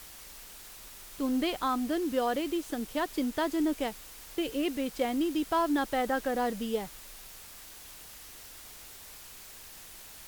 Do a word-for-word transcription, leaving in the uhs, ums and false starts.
तुं'दे आमदन ब्यौरे दी संख्या चिंताजनक ऐ, ते एह् बेचैनी दी भावना पैदा करा 'रदी ऐ।